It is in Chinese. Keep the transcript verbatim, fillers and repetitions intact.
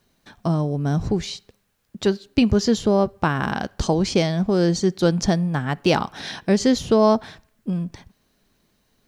呃，我们互就并不是说把头衔或者是尊称拿掉，而是说嗯，